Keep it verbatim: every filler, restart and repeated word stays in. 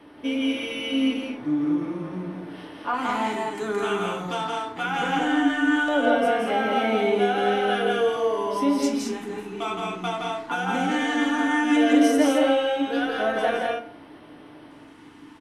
I had a girl, since she's I never say